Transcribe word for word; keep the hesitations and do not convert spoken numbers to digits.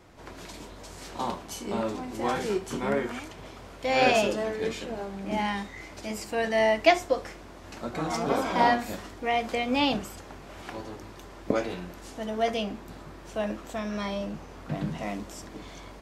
Oh, uh, marriage. 对 ，Yeah, it's for the guest book. A guest book. Have okay. write their names. For the wedding. For the wedding, from from my grandparents.